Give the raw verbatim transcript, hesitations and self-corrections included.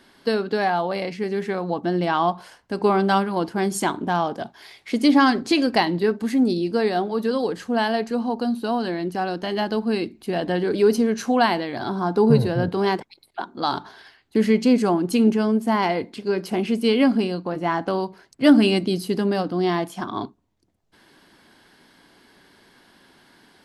对不对啊？我也是，就是我们聊的过程当中，我突然想到的。实际上，这个感觉不是你一个人，我觉得我出来了之后，跟所有的人交流，大家都会觉得，就尤其是出来的人哈，都会觉得嗯嗯东亚太卷了。就是这种竞争，在这个全世界任何一个国家都，任何一个地区都没有东亚强。